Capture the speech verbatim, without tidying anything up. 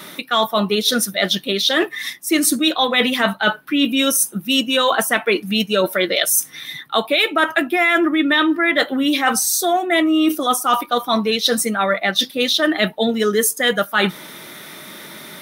typical foundations of education, since we already have a previous video, a separate video for this. Okay, but again, remember that we have so many philosophical foundations in our education. I've only listed the five